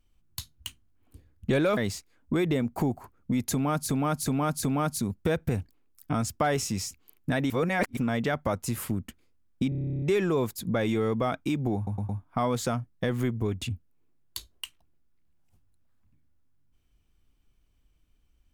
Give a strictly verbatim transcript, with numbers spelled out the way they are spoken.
Jollof rice wey dem cook with tomato tomato tomato tomato pepper and spices na the ordinary Naija party food. E dey loved by Yoruba, Igbo, Hausa, everybody.